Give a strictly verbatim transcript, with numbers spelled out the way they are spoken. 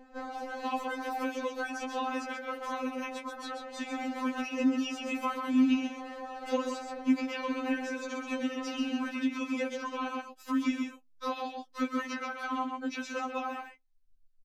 You can download access to Divinity ready to go the extra mile for you. Call good ranger dot com or just stop by.